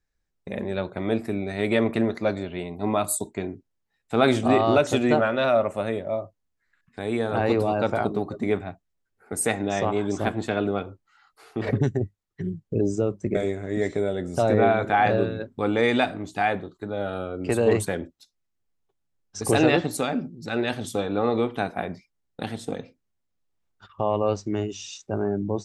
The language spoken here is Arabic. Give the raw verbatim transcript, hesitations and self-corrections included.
يعني لو كملت اللي هي جايه من كلمه لاكجري، يعني هم قصوا الكلمه. فلاكجري اه لاكجري دي تصدق. معناها رفاهيه، اه. فهي لو كنت ايوه ايوه فكرت كنت فعلا ممكن صح. تجيبها. بس احنا يعني ايه، صح بنخاف صح. نشغل دماغنا. بالظبط كده. ايوه هي كده لكزس، كده طيب تعادل آه ولا ايه؟ لا مش تعادل كده، كده السكور ايه؟ ثابت. سكور اسالني اخر ثابت. سؤال، اسالني اخر سؤال، لو انا جاوبت هتعادل. اخر سؤال. خلاص ماشي تمام. بص